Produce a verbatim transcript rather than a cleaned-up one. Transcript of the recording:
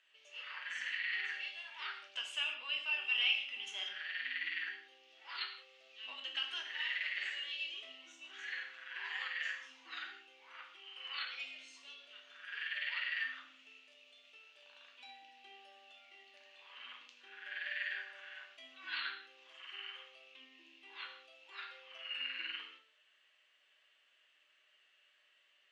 Dat zou een ooievaar of een reiger kunnen zijn. Of de katten.